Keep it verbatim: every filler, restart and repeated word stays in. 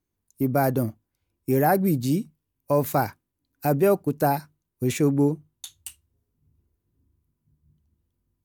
Ìbàdàn, Ìrágbìjí, Ọ̀fà, Abẹ́òkúta, Òṣogbo.